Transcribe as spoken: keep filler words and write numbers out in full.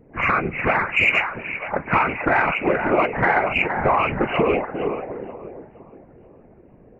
Contrast. A contrast with what has gone before.